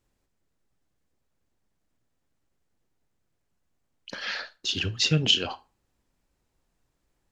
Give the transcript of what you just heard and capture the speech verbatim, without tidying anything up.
体重限制啊，